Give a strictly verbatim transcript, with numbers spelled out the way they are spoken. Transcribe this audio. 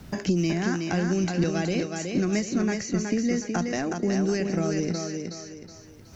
A Guinea, alguns llogarets només són accessibles a peu o en dues rodes.